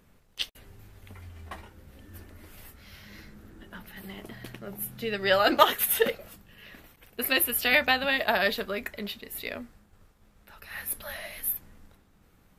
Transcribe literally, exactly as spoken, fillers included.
Open it. Let's do the real unboxing. This is my sister, by the way. Uh, I should have like introduced you. Focus, please.